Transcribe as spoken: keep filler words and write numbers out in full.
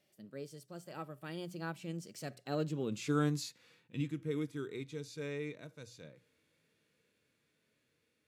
and braces. Plus, they offer financing options, accept eligible insurance, and you could pay with your H S A, F S A.